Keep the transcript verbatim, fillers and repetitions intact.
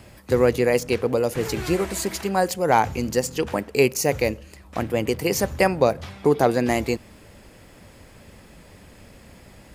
The Rojira is capable of reaching zero to sixty miles per hour in just two point eight seconds on twenty-third September two thousand nineteen.